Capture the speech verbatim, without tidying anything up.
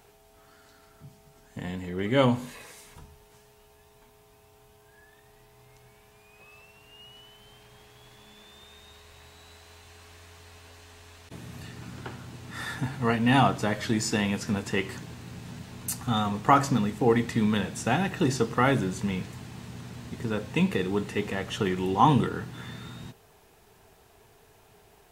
And here we go. Right now it's actually saying it's going to take um, approximately forty-two minutes. That actually surprises me because I think it would take actually longer.